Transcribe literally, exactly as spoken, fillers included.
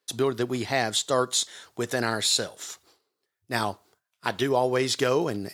responsibility that we have starts within ourselves. Now, I do always go and